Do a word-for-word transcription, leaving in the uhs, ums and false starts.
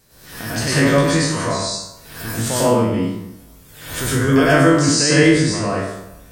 and take up his cross and follow me. For whoever would save his life